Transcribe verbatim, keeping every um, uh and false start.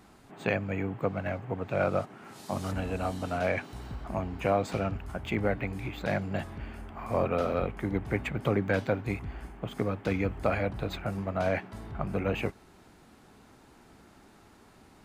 Sam Ayub का मैंने आपको बताया था, उन्होंने जनाब बनाए उनचास रन। अच्छी बैटिंग की सैम ने, और क्योंकि पिच में थोड़ी बेहतर थी। उसके बाद तैयब ताहिर दस रन बनाए, अब्दुल्ला शफी